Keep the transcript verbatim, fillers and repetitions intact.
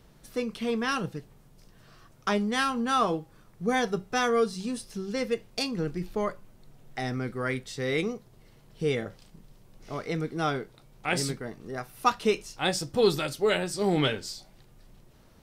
thing came out of it. I now know where the Barrows used to live in England before emigrating here. Or immig- no, I immigrant. Yeah, fuck it. I suppose that's where his home is.